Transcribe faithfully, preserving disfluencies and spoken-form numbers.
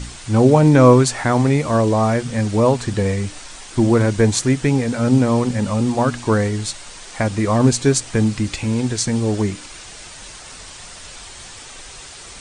No one knows how many are alive and well today who would have been sleeping in unknown and unmarked graves had the armistice been detained a single week.